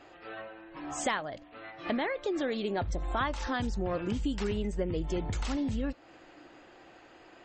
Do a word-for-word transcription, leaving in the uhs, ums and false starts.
Salad. Americans are eating up to five times more leafy greens than they did twenty years ago.